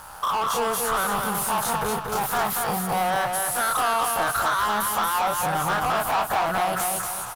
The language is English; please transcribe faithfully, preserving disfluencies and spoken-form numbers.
Cultures were making such a big difference in their circles, their class size, and the ripple effect that makes.